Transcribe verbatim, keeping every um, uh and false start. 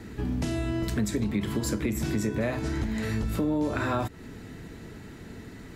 It's really beautiful, so please visit there for our